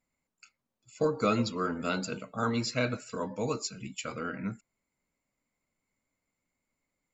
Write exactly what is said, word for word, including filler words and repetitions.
Before guns were invented, armies had to throw bullets at each other in a